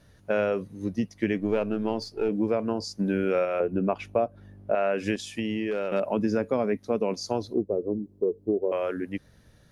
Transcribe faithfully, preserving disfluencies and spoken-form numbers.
Euh, vous dites que les gouvernances, euh, gouvernances ne, euh, ne marchent pas. Euh, je suis euh, en désaccord avec toi dans le sens où, par exemple, pour euh, le nucléaire,